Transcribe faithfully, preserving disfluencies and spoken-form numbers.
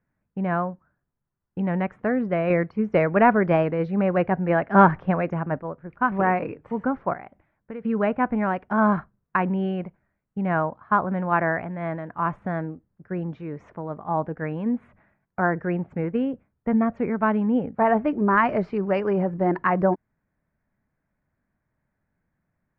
you know, you know, next Thursday or Tuesday or whatever day it is, you may wake up and be like, oh, I can't wait to have my bulletproof coffee. Right. Well, go for it. But if you wake up and you're like, oh, I need, you know, hot lemon water and then an awesome green juice full of all the greens or a green smoothie, then that's what your body needs. Right. I think my issue lately has been I don't